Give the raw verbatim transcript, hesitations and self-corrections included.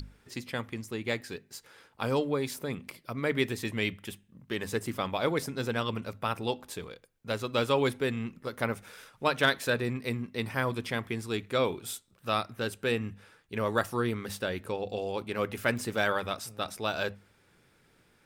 His Champions League exits, I always think, and maybe this is me just being a City fan, but I always think there's an element of bad luck to it. There's there's always been kind of, like Jack said, in, in, in how the Champions League goes, that there's been, you know, a refereeing mistake or, or you know, a defensive error that's that's led a